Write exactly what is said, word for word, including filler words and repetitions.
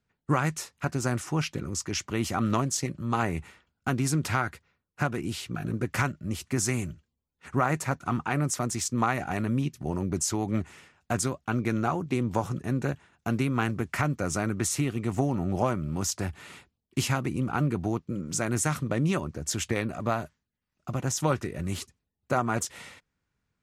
Wright hatte sein Vorstellungsgespräch am neunzehnten Mai. An diesem Tag habe ich meinen Bekannten nicht gesehen. Wright hat am einundzwanzigsten Mai eine Mietwohnung bezogen, also an genau dem Wochenende, an dem mein Bekannter seine bisherige Wohnung räumen musste. Ich habe ihm angeboten, seine Sachen bei mir unterzustellen, aber, aber das wollte er nicht. Damals,